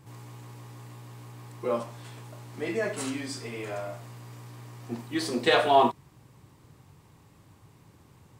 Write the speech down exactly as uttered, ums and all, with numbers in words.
Well, maybe I can use a... Uh, use some Teflon.